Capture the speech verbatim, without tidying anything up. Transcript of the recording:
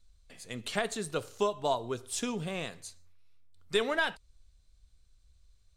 and catches the football with two hands, then we're not